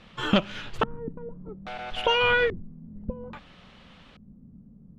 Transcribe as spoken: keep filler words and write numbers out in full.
Стой! Стой!